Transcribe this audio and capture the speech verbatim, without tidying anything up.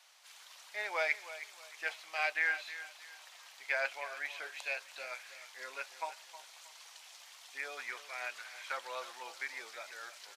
Anyway, just some ideas. If you guys want to research that uh, airlift pump deal, you'll find several other little videos out there.